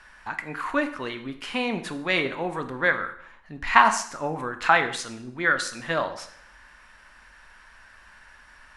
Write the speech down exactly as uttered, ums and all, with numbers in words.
And quickly we came to wade over the river, and passed over tiresome and wearisome hills.